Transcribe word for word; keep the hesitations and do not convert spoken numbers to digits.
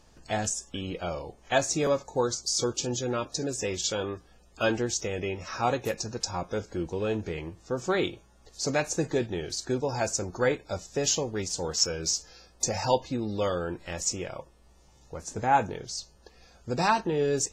S E O. S E O, of course, search engine optimization, understanding how to get to the top of Google and Bing for free. So that's the good news. Google has some great official resources to help you learn S E O. What's the bad news? The bad news